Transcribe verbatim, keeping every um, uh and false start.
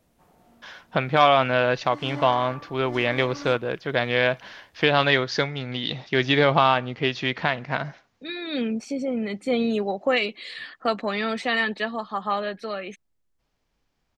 很漂亮的小平房，涂的五颜六色的，就感觉非常的有生命力。有机会的话，你可以去看一看。嗯，谢谢你的建议，我会和朋友商量之后好好的做一下。